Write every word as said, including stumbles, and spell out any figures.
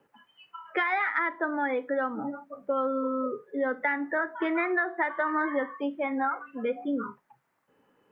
Cada átomo de cromo, por lo tanto, tiene dos átomos de oxígeno vecinos.